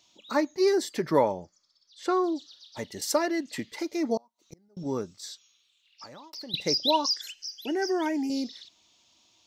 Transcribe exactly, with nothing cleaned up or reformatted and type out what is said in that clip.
ideas to draw, so I decided to take a walk in the woods. I often take walks whenever I need